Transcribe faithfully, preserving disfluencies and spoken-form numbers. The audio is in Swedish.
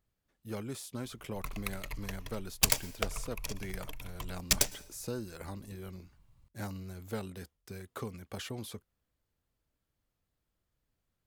Jag lyssnar ju såklart med, med väldigt stort intresse på det eh, Lennart säger. Han är ju en, en väldigt eh, kunnig person, så